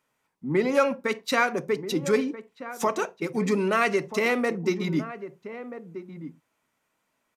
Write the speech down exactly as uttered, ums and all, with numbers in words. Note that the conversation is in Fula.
million peccaɗo pecce joyi fota e ujunnaje temedde ɗiɗi